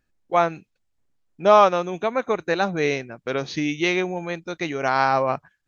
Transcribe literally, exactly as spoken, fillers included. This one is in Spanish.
Cuan- no, no, nunca me corté las venas, pero sí llegué a un momento que lloraba,